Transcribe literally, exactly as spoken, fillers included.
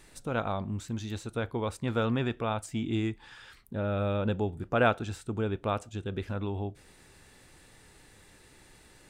A musím říct, že se to jako vlastně velmi vyplácí i, nebo vypadá to, že se to bude vyplácet, že to je běh na dlouhou.